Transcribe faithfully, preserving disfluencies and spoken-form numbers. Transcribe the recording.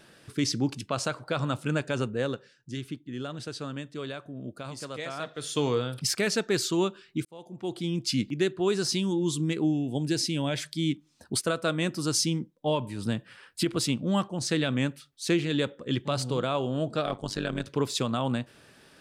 o Facebook, de passar com o carro na frente da casa dela, de ir lá no estacionamento e olhar com o carro Esquece que ela tá. Esquece a pessoa, né? Esquece a pessoa e foca um pouquinho em ti. E depois, assim, os, o, vamos dizer assim, eu acho que os tratamentos, assim, óbvios, né? Tipo assim, um aconselhamento, seja ele, ele pastoral uhum. ou um aconselhamento profissional, né?